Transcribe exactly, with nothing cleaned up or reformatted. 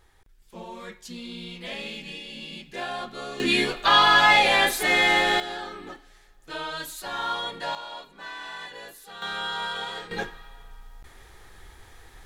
fourteen eighty W I S M, the sound of Madison.